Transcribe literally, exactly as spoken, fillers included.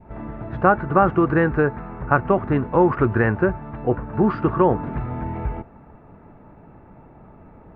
start dwars door Drenthe haar tocht in oostelijk Drenthe op woeste grond.